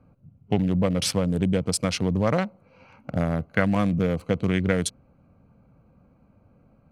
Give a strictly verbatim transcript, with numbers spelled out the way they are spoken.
Помню баннер с вами «Ребята с нашего двора», команда, в которой играют